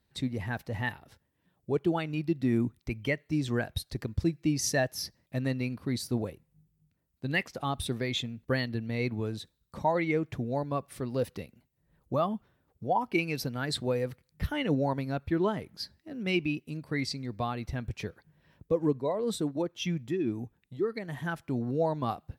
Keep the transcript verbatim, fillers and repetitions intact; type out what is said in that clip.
attitude you have to have. What do I need to do to get these reps, to complete these sets, and then to increase the weight? The next observation Brandon made was cardio to warm up for lifting. Well, walking is a nice way of kind of warming up your legs and maybe increasing your body temperature. But regardless of what you do, you're going to have to warm up